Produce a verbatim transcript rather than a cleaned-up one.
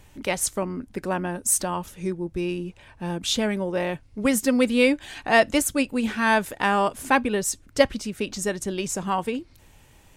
guests from the Glamour staff who will be uh, sharing all their wisdom with you. Uh, this week we have our fabulous Deputy Features Editor Lisa Harvey.